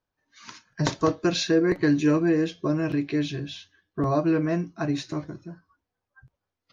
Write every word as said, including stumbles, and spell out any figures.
Es pot percebre que el jove és bona riqueses, probablement aristòcrata.